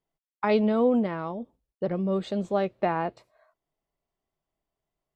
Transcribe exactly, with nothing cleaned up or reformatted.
I know now that emotions like that